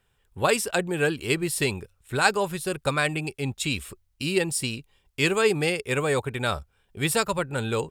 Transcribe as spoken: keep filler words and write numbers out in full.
Vice admiral ఎ.బి. Singh, flag officer commanding in chief E N C, ఇరవై మే ఇరవై ఒకటిన విశాఖపట్నంలో